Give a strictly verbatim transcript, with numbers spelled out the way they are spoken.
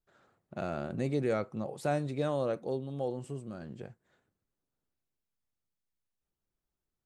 Ee, ne geliyor aklına? Sence genel olarak olumlu mu olumsuz mu önce?